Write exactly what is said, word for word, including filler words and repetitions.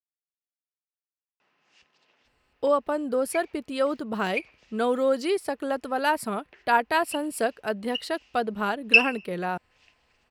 ओ अपन दोसर पितियौत भाई नौरोजी सकलतवलासँ टाटा संसक अध्यक्षक पदभार ग्रहण कयलाह।